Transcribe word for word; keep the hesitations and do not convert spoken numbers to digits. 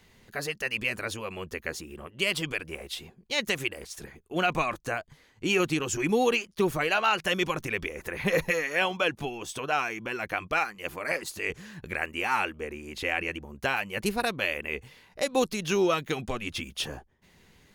Casetta di pietra su a Montecasino, dieci per dieci. Niente finestre, una porta. Io tiro sui muri, tu fai la malta e mi porti le pietre. È un bel posto, dai, bella campagna, foreste, grandi alberi, c'è aria di montagna, ti farà bene. E butti giù anche un po' di ciccia.